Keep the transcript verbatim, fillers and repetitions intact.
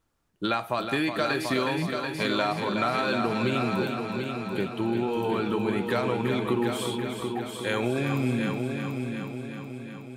La fatídica lesión en la jornada del domingo que tuvo el dominicano Oneil Cruz en un